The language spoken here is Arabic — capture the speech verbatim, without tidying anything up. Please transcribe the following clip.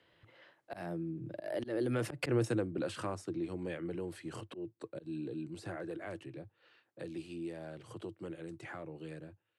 آمم، ل لمّا أفكّر مثلًا بالأشخاص اللي هم يعملون في خطوط ال المساعدة العاجلة، اللي هي الخطوط منع الانتحار وغيرها،